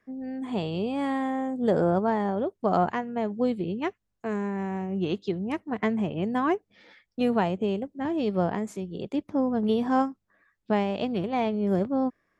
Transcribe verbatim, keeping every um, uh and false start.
Ừm, hãy à, lựa vào lúc vợ anh mà vui vẻ nhất, à, dễ chịu nhất mà anh hãy nói. Như vậy thì lúc đó thì vợ anh sẽ dễ tiếp thu và nghe hơn. Và em nghĩ là người vợ